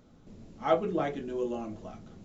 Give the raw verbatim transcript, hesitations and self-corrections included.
I would like a new alarm clock.